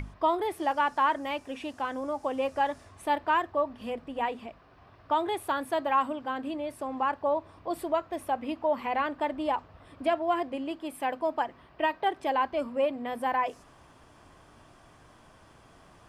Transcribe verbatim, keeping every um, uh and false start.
कांग्रेस लगातार नए कृषि कानूनों को लेकर सरकार को घेरती आई है। कांग्रेस सांसद राहुल गांधी ने सोमवार को उस वक्त सभी को हैरान कर दिया जब वह दिल्ली की सड़कों पर ट्रैक्टर चलाते हुए नजर आए।